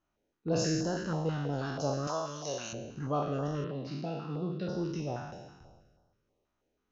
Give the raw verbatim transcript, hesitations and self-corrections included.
La ciutat també emmagatzemava molta vinya, probablement el principal producte cultivat.